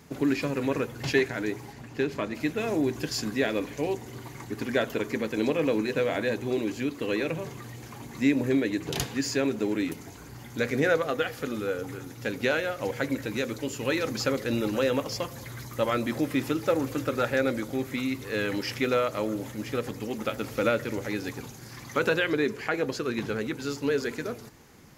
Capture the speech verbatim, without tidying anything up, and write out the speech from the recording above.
وكل شهر مره تشيك عليه، ترفع دي كده وتغسل دي على الحوض وترجع تركبها تاني مره، لو لقيتها عليها دهون وزيوت تغيرها. دي مهمه جدا، دي الصيانه الدوريه. لكن هنا بقى ضعف الثلجايه او حجم الثلجايه بيكون صغير بسبب ان الميه ناقصه. طبعا بيكون في فلتر، والفلتر ده احيانا بيكون فيه مشكله او مشكله في الضغوط بتاعت الفلاتر وحاجات زي كده. فانت هتعمل ايه؟ بحاجه بسيطه جدا، هتجيب ازازه ميه زي كده